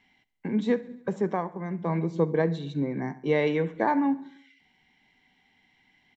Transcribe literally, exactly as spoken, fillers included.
Um dia você estava comentando sobre a Disney, né? E aí eu fiquei, ah, não.